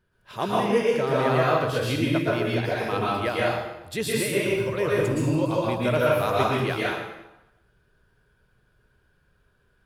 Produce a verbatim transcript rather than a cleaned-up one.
ہم نے ایک کامیاب تشہیری تقریب کا اہتمام کیا جس نے ایک بڑے ہجوم کو اپنی طرف راغب کیا۔